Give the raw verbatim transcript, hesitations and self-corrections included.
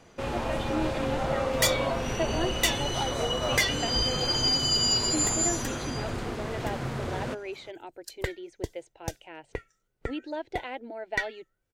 Consider reaching out to learn about collaboration opportunities with this podcast. We'd love to add more value